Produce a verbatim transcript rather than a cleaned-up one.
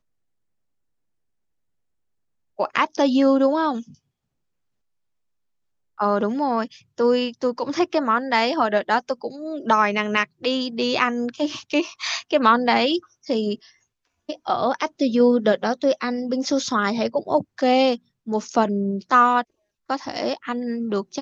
Của After You đúng không? Ờ đúng rồi, tôi tôi cũng thích cái món đấy. Hồi đợt đó tôi cũng đòi nằng nặc đi đi ăn cái cái cái món đấy. Thì ở After You đợt đó tôi ăn bingsu xoài thấy cũng ok, một phần to có thể ăn được